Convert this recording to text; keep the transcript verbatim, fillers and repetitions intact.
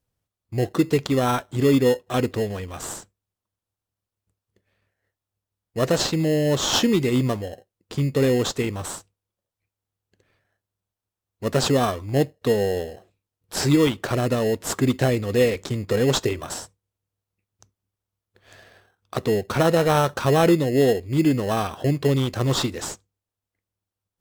目的はいろいろあると思います。私も趣味で今も筋トレをしています。私はもっと強い体を作りたいので筋トレをしています。あと、体が変わるのを見るのは本当に楽しいです。